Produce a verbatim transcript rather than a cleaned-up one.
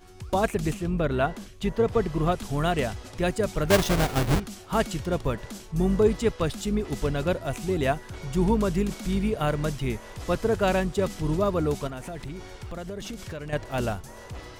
पाच डिसेंबरला चित्रपटगृहात होणाऱ्या त्याच्या प्रदर्शनाआधी हा चित्रपट मुंबईचे पश्चिमी उपनगर असलेल्या जुहूमधील पीव्हीआरमध्ये पत्रकारांच्या पूर्वावलोकनासाठी प्रदर्शित करण्यात आला.